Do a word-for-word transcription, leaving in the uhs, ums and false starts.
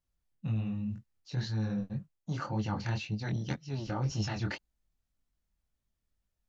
嗯，就是一口咬下去，就一咬就咬几下就可以。